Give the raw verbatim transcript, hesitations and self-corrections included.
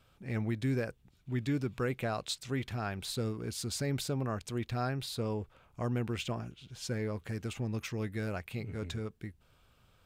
And we do that. We do the breakouts three times. So it's the same seminar three times. So our members don't say, okay, this one looks really good, I can't mm-hmm. go to it.